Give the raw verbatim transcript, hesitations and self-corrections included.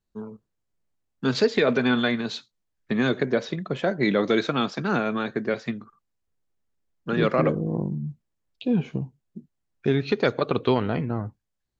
No, no sé si va a tener online eso. Teniendo el G T A cinco ya, que lo actualizaron no hace nada además de G T A cinco. Y Medio raro. pero, ¿qué sé yo? ¿El G T A cuatro tuvo online? No.